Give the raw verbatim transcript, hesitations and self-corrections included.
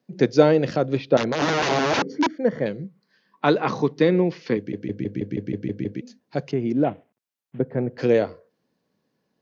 תזין אחד ושתיים, ארץ לפניכם על אחותנו פבי, הקהילה בקנקריה.